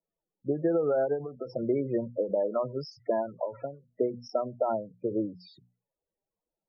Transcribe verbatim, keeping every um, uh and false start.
Due to the variable presentation, a diagnosis can often take some time to reach.